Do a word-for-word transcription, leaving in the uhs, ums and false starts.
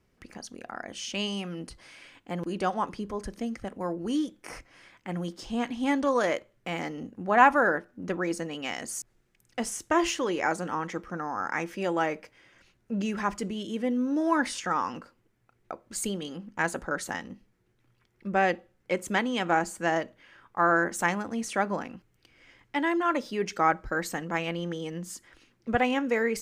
because we are ashamed and we don't want people to think that we're weak and we can't handle it and whatever the reasoning is. Especially as an entrepreneur, I feel like you have to be even more strong seeming as a person. But it's many of us that are silently struggling. And I'm not a huge God person by any means, but I am very